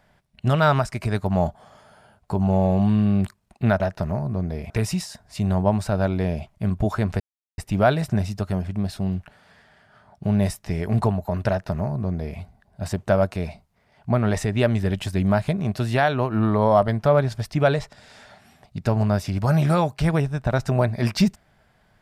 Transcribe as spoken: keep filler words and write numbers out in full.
No nada más que quede como, como un, un dato, ¿no? Donde tesis, sino vamos a darle empuje en festivales. Necesito que me firmes un, un, este, un como contrato, ¿no? Donde aceptaba que, bueno, le cedía mis derechos de imagen. Y entonces ya lo, lo aventó a varios festivales. Y todo el mundo va a decir, bueno, ¿y luego qué, güey? Ya te tardaste un buen. El chiste